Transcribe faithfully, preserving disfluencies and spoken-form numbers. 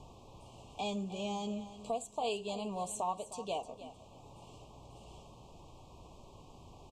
and then press play again and we'll solve it together.